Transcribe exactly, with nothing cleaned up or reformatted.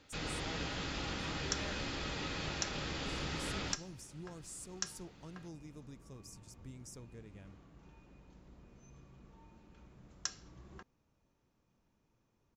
So close. You are so, so unbelievably close to just being so good again.